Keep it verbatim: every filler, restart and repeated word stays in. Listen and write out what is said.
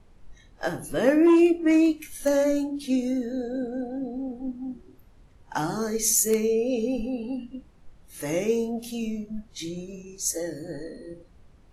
A very big thank you. I say, thank you, Jesus.